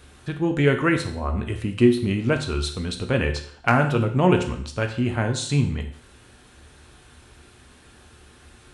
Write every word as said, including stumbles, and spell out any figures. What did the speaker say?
It will be a greater one if he gives me letters for Mister Bennet, and an acknowledgment that he has seen me.